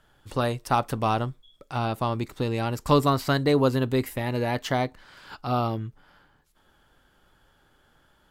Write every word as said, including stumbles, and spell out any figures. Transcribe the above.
play top to bottom. Uh, if I'm gonna be completely honest, Close on Sunday, wasn't a big fan of that track. Um,